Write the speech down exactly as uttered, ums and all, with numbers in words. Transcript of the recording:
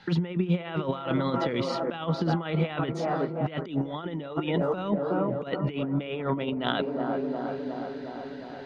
maybe have, a lot of military spouses might have, it's that they want to know the info, but they may or may not